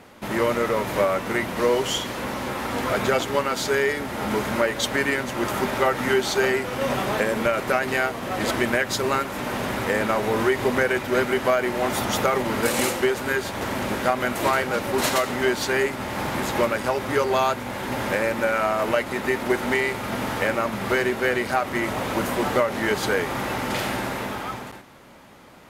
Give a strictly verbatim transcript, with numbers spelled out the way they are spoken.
the owner of uh, Greek Bros. I just want to say, with my experience with Food Cart U S A and uh, Tanya, it's been excellent, and I will recommend it to everybody who wants to start with a new business to come and find a Food Cart U S A. It's going to help you a lot, and uh, like it did with me, and I'm very, very happy with Food Cart U S A.